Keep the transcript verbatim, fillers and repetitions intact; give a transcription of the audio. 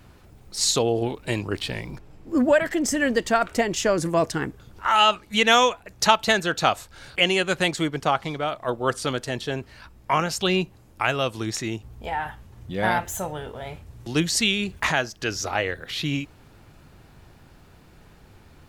soul-enriching. What are considered the top ten shows of all time? Um, you know, top tens are tough. Any of the things we've been talking about are worth some attention. Honestly, I love Lucy. Yeah, yeah, absolutely. Lucy has desire. She...